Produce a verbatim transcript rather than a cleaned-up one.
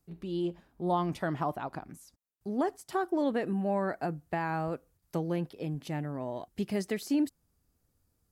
be long-term health outcomes. Let's talk a little bit more about the link in general, because there seems